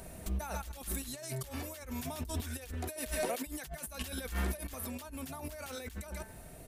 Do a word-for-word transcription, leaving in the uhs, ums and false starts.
Confiei como irmão, tudo lhe dei. Pra minha casa lhe levei, mas o mano não era legal.